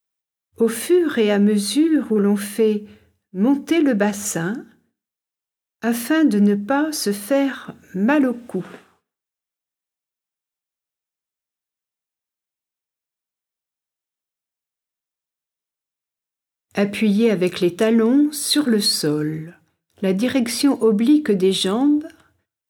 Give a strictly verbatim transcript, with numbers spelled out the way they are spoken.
Au fur et à mesure où l'on fait monter le bassin, afin de ne pas se faire mal au cou. Appuyez avec les talons sur le sol. La direction oblique des jambes